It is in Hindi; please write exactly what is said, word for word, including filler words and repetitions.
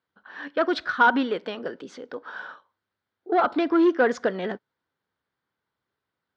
या कुछ खा भी लेते हैं गलती से तो वो अपने को ही कर्ज करने लगते